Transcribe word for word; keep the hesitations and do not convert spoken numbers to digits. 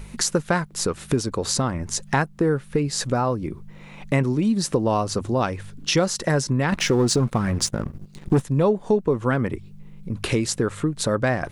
takes the facts of physical science at their face value and leaves the laws of life just as naturalism finds them, with no hope of remedy in case their fruits are bad.